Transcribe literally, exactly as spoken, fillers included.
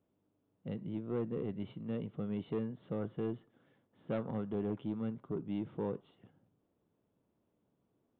and even the additional information sources, some of the document could be forged.